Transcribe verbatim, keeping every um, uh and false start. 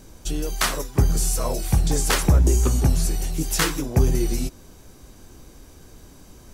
She about a brick of salt. Just ask my nigga Lucy, he tell you what it is.